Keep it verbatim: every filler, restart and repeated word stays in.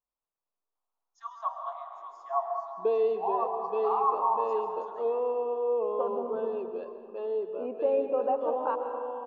Se eu usar alguma rede social, baby, baby, baby, oh, baby, baby, e tem toda essa parte.